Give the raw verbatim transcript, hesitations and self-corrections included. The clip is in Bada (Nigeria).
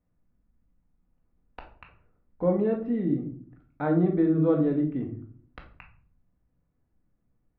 Komiyati anyi benzoal ya like.